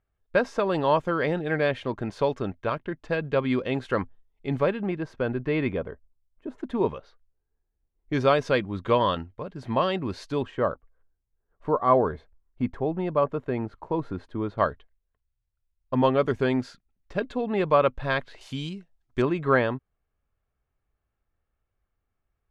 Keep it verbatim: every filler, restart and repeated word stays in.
Best-selling author and international consultant Doctor Ted W. Engstrom invited me to spend a day together, just the two of us. His eyesight was gone, but his mind was still sharp. For hours, he told me about the things closest to his heart. Among other things, Ted told me about a pact he, Billy Graham,